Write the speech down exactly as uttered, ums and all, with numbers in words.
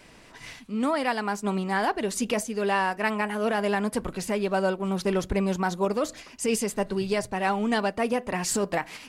No era la más nominada, pero sí que ha sido la gran ganadora de la noche porque se ha llevado algunos de los premios más gordos. Seis estatuillas para Una batalla tras otra.